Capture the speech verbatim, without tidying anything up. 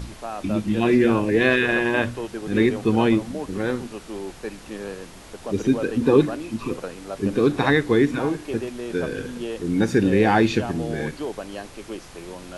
ميه ياه انا جبت ميه فاهم. بس انت انت قلت انت قلت حاجه كويسه قوي، الناس اللي هي عايشه في